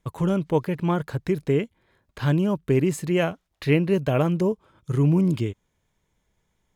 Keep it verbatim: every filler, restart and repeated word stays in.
ᱟᱹᱠᱷᱩᱲᱟᱱ ᱯᱚᱠᱮᱴᱢᱟᱨ ᱠᱷᱟᱹᱛᱤᱨᱛᱮ ᱛᱷᱟᱹᱱᱤᱭᱚ ᱯᱮᱨᱤᱥ ᱨᱮᱭᱟᱜ ᱴᱨᱮᱱ ᱨᱮ ᱫᱟᱲᱟᱱ ᱫᱚ ᱨᱩᱢᱩᱧ ᱜᱮ ᱾